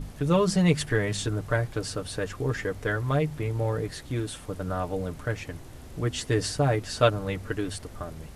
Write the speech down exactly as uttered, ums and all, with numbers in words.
To those inexperienced in the practice of such worship, there might be more excuse for the novel impression which this sight suddenly produced upon me.